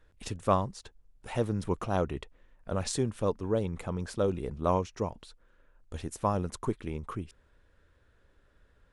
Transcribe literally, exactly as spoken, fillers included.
It advanced, the heavens were clouded, and I soon felt the rain coming slowly in large drops, but its violence quickly increased.